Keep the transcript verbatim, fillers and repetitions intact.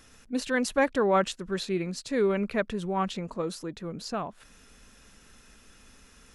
Mister Inspector watched the proceedings too and kept his watching closely to himself.